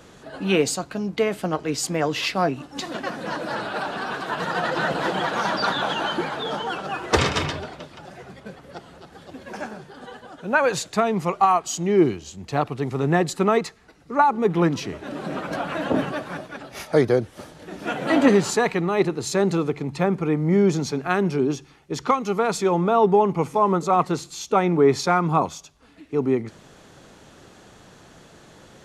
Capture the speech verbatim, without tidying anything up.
Yes, I can definitely smell shite. And now it's time for Arts News. Interpreting for the Neds tonight, Rab McGlinchey. How you doing? Into his second night at the centre of the Contemporary Muse in St Andrews is controversial Melbourne performance artist Steinway Sam Hurst. He'll be...